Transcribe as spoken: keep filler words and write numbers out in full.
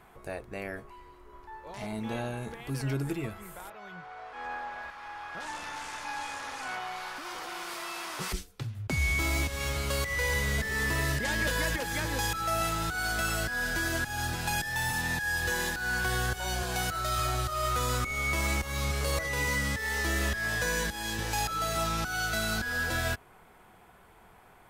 that there. And uh, please enjoy the video.